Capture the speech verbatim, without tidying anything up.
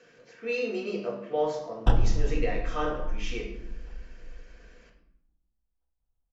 Three minute applause on this music that I can't appreciate.